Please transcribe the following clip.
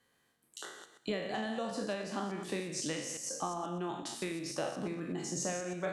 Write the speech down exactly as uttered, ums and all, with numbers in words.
Yeah, and a lot of those one hundred foods lists are not foods that we would necessarily recommend.